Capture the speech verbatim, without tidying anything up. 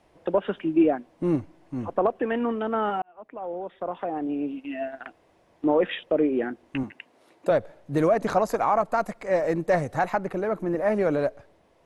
كنت باصص لدي يعني. امم فطلبت منه ان انا اطلع، وهو الصراحه يعني ما وقفش طريقي يعني. امم طيب دلوقتي خلاص الاعاره بتاعتك انتهت، هل حد كلمك من الاهلي ولا لا؟